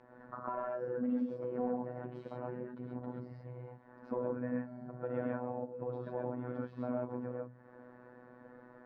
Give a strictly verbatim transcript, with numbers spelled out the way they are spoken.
だから無理してようやる必要があるっていうことですね。そうですね。やっぱりあのどうしても優勝しまうよ。